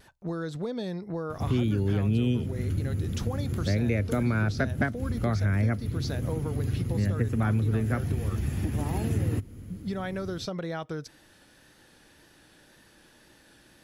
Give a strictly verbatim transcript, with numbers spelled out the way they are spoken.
Whereas women were one hundred pounds overweight, you know, twenty percent, thirty percent, forty percent, fifty percent over when people started knocking on their door. You know, I know there's somebody out there that's